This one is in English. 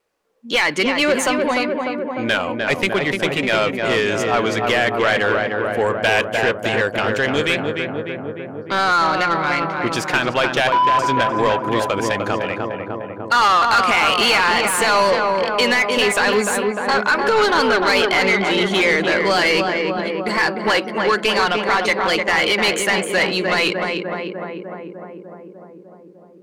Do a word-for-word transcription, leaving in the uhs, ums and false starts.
Yeah, didn't yeah, you at some you point? point? No, no, I think no, what I you're think thinking of is I was a gag writer for Bad Trip, the Eric Andre movie. Oh, never mind. Which is kind of like Jack in That World, produced by the same company. Oh, okay, yeah. So in that case, I was I'm going on the right energy here. That like have like working on a project like that, it makes sense that you might.